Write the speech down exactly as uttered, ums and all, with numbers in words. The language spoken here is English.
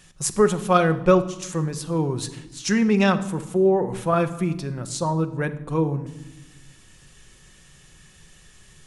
A spurt of fire belched from his hose, streaming out for four or five feet in a solid red cone.